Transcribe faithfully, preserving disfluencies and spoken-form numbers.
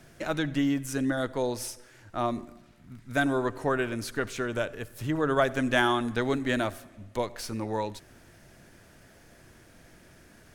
Other deeds and miracles um, then were recorded in Scripture that if he were to write them down, there wouldn't be enough books in the world.